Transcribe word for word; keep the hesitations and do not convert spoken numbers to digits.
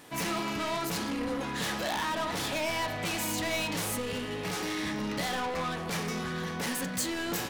Too close to you, but I don't care if these strangers see that I want you, 'cause I do.